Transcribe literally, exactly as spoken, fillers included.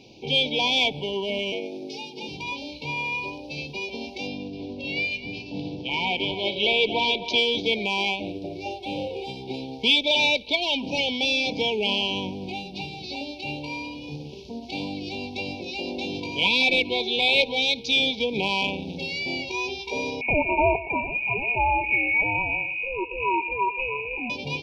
just laugh away. God, it was late one Tuesday night. People had come from miles around. God, it was late one Tuesday night.